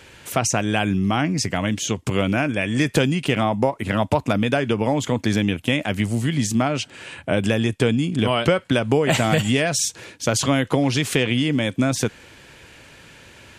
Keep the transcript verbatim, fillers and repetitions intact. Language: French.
face à l'Allemagne. C'est quand même surprenant. La Lettonie qui, rembo- qui remporte la médaille de bronze contre les Américains. Avez-vous vu les images euh, de la Lettonie? Le ouais. peuple là-bas est en liesse. Ça sera un congé férié maintenant cette